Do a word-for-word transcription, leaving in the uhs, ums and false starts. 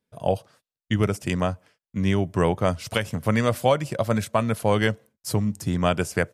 auch über das Thema Neo Broker sprechen. Von dem her freue dich auf eine spannende Folge zum Thema des Web